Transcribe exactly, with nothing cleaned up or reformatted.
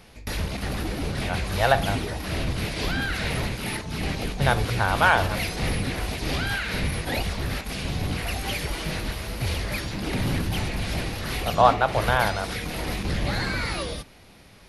อย่างนี้แหละนะไม่น่ามีปัญหามากครับแล้วก็นับหัวหน้านะ